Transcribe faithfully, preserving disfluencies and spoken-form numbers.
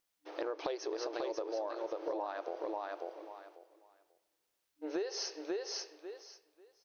and replace it with something a little bit more reliable, reliable, reliable. This, this, this, this.